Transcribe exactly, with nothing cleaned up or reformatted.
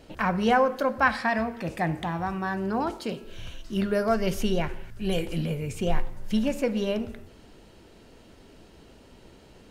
Había otro pájaro que cantaba más noche y luego decía, le, le decía, fíjese bien